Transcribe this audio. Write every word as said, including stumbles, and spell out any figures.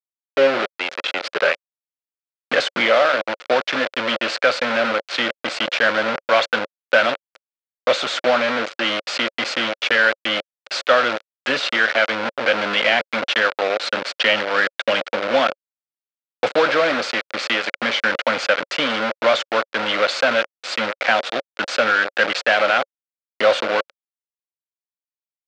with these issues today? Yes, we are, and we're fortunate to be discussing them with C F T C Chairman Rustin Benham. Russ was sworn in as the C F T C Chair at the start of this year, having been in the acting chair role since January of twenty twenty-one. Before joining the C F T C as a commissioner in twenty seventeen, Russ worked in the U S Senate Senior Counsel for Senator Debbie Stabenow. He also worked